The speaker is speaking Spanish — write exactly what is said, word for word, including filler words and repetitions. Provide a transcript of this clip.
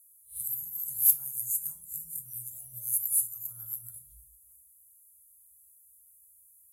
El jugo de las bayas da un tinte negro una vez cocido con la lumbre.